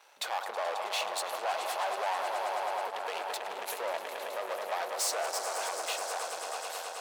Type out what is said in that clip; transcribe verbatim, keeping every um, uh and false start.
talk about issues of life. I want the debate to be informed about what the Bible says about how we should live.